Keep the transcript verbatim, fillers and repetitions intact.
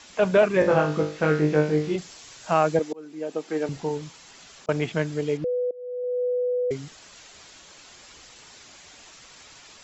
तब डर रहता था हमको सर टीचर से कि हाँ अगर बोल दिया तो फिर हमको पनिशमेंट मिलेगी।